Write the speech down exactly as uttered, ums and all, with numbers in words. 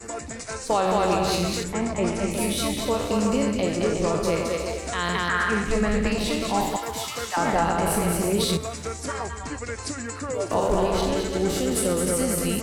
formulation and execution for Indian Agri project and implementation of data assimilation. Operational Ocean Services